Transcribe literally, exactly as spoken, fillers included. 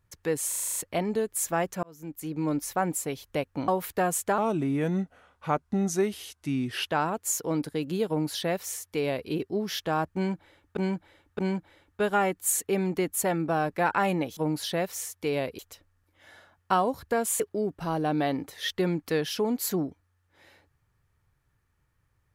bis Ende zweitausendsiebenundzwanzig decken. Auf das Darlehen hatten sich die Staats- und Regierungschefs der E U-Staaten bereits im Dezember geeinigt. Regierungschefs der Auch das E U-Parlament stimmte schon zu.